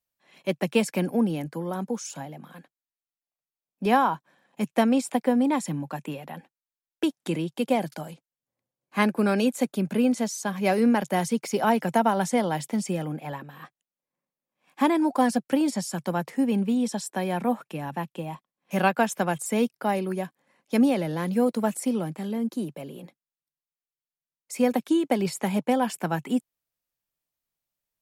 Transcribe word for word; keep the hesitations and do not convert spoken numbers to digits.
että kesken unien tullaan pussailemaan. Jaa, että mistäkö minä sen muka tiedän. Pikkiriikki kertoi. Hän kun on itsekin prinsessa ja ymmärtää siksi aika tavalla sellaisten sielun elämää. Hänen mukaansa prinsessat ovat hyvin viisasta ja rohkeaa väkeä. He rakastavat seikkailuja ja mielellään joutuvat silloin tällöin kiipeliin. Sieltä kiipelistä he pelastavat itse.